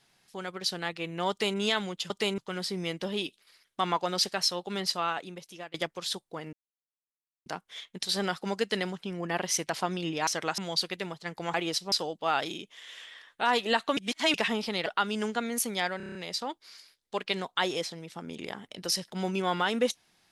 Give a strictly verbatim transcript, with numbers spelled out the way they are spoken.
Fue una persona que no tenía muchos ten- conocimientos y mamá cuando se casó comenzó a investigar ella por su cuenta. Entonces no es como que tenemos ninguna receta familiar, hacerlas famoso que te muestran cómo hacer y eso sopa y ay, las comidas típicas en general. A mí nunca me enseñaron eso porque no hay eso en mi familia. Entonces, como mi mamá investigó